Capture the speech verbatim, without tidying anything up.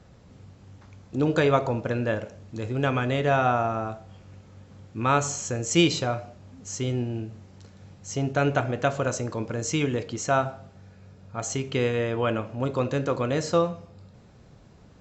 nunca iba a comprender, desde una manera más sencilla, sin, sin tantas metáforas incomprensibles quizá. Así que bueno, muy contento con eso.